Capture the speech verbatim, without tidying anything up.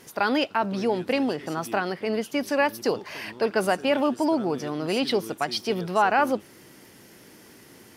страны объем прямых иностранных инвестиций растет. Только за первое полугодие он увеличился почти в два раза.